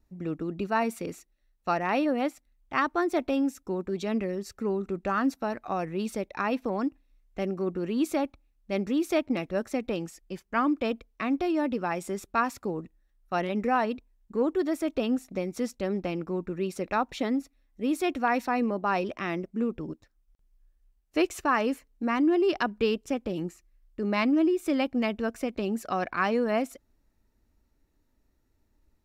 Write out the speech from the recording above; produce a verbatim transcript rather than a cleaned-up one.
Bluetooth devices. For iOS, tap on Settings, go to General, scroll to Transfer or Reset iPhone, then go to Reset, then Reset Network Settings. If prompted, enter your device's passcode. For Android, go to the Settings, then System, then go to Reset Options, Reset Wi-Fi Mobile and Bluetooth. Fix five. Manually update settings. To manually select network settings or iOS